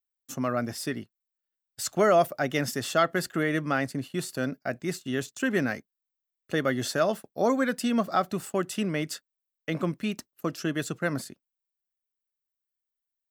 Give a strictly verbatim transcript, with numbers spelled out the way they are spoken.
from around the city. Square off against the sharpest creative minds in Houston at this year's Trivia Night. Play by yourself or with a team of up to fourteen mates and compete for trivia supremacy.